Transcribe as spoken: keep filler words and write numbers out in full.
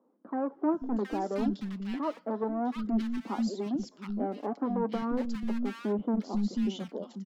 Tulsa Kindergarten, Park Avenue Suites Park Wing, and Automobile Association of Singapore.